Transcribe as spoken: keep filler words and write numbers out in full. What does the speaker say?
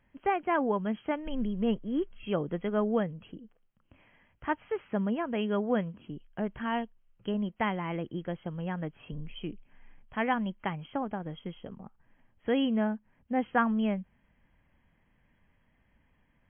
在在我们生命里面已久的这个问题，它是什么样的一个问题，而它给你带来了一个什么样的情绪，它让你感受到的是什么。所以呢，那上面